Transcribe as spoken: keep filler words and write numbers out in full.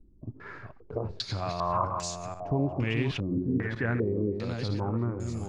Græs. Tunge smager. Stjerne.